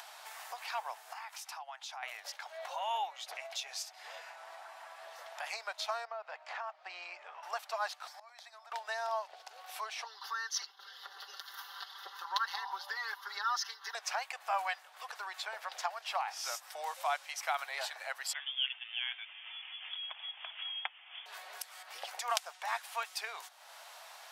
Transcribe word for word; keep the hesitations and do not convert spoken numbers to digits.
Look how relaxed Tawanchai is, composed and just... A hematoma, the cut, the left eye's closing a little now for Sean Clancy. The right hand was there for the asking, didn't take it though, and look at the return from Tawanchai. This is a four or five piece combination yeah. every second. He can do it off the back foot too.